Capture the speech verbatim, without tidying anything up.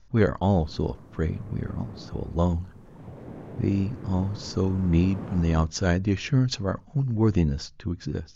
We are all so afraid. We are all so alone. We also need from the outside the assurance of our own worthiness to exist.